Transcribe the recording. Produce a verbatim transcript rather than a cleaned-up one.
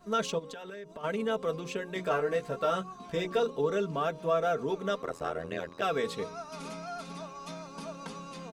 શૌચાલય પાણીના પ્રદૂષણને કારણે થતા ફેકલ ઓરલ માર્ગ દ્વારા રોગના પ્રસારણને અટકાવે છે.